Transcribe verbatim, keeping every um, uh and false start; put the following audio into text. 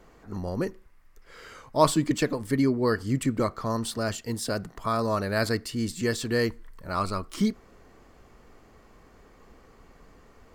in a moment. Also, you can check out video work, youtube.com slash inside the pylon. And as I teased yesterday, and as I'll keep